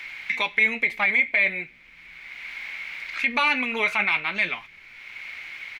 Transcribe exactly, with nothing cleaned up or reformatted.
กว่าปีมึงปิดไฟไม่เป็นที่บ้านมึงรวยขนาดนั้นเลยเหรอ